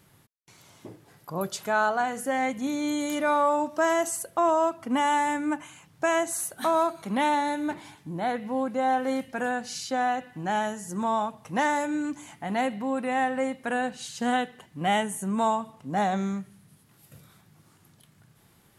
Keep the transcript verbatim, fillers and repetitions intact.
Kočka leze dírou, pes oknem, pes oknem, nebude-li pršet, nezmoknem, nebude-li pršet, nezmoknem.